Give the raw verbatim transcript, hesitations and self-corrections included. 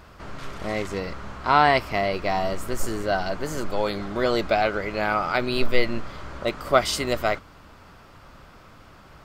Exit. Okay, guys, this is uh, this is going really bad right now. I'm even like questioning if I